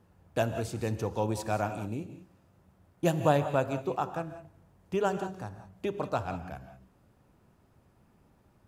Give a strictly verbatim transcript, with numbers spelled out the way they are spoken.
dan Presiden Jokowi sekarang ini, yang baik-baik itu akan dilanjutkan, dipertahankan.